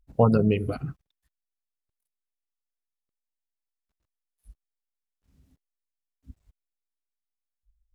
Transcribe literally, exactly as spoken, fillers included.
我能明白。